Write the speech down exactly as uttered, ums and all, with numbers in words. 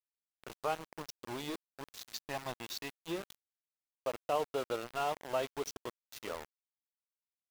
es van construir un sistema de séquies per tal de drenar l'aigua superficial.